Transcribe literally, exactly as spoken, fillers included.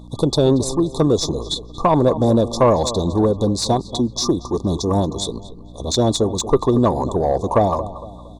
It contained three commissioners, prominent men of Charleston who had been sent to treat with Major Anderson, and his answer was quickly known to all the crowd.